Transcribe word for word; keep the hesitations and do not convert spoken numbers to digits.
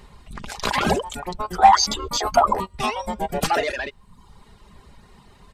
Class two to go.